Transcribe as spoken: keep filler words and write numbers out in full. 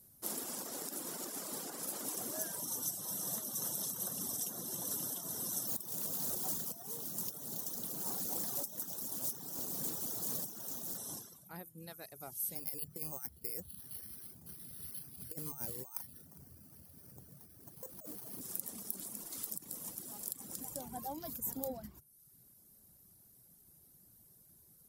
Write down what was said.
I have never ever seen anything like this in my life. So, I'll make a small one.